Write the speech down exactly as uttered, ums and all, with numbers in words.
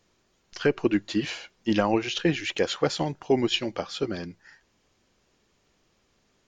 Très productif, il a enregistré jusqu'à soixante promotions par semaine.